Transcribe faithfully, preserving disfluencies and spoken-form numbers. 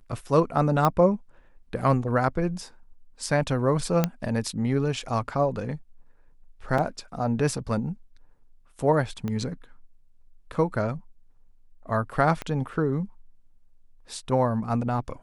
afloat on the Napo, down the rapids, Santa Rosa and its mulish alcalde, Pratt on discipline, forest music, Coca, our craft and crew, storm on the Napo.